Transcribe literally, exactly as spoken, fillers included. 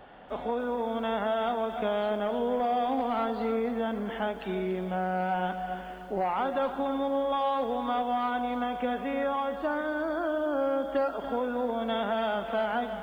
يأخذونها وكان الله عزيزا حكيما وعدكم الله مغانم كثيرة تأخذونها فعجل